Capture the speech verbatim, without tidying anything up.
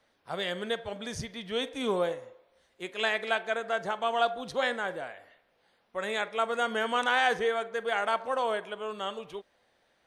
હવે એમને પબ્લિસિટી જોઈતી હોય, એકલા એકલા કરે તો છાપાવાળા પૂછવાય ના જાય, પણ અહીં આટલા બધા મહેમાન આવ્યા છે એ વખતે ભાઈ આડા પડો એટલે પેલું નાનું છોકરું